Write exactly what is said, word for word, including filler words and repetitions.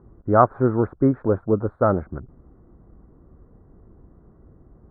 The officers were speechless with astonishment.